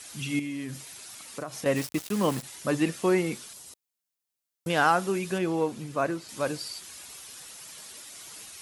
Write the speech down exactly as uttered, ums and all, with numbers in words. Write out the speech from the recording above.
de pra série, eu esqueci o nome, mas ele foi nomeado e ganhou em vários vários